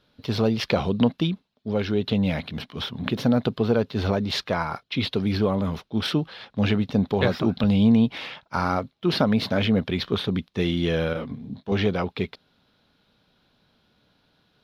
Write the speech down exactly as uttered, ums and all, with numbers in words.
Z hľadiska hodnoty uvažujete nejakým spôsobom. Keď sa na to pozeráte z hľadiska čisto vizuálneho vkusu, môže byť ten pohľad Jasne. úplne iný. A tu sa my snažíme prispôsobiť tej požiadavke,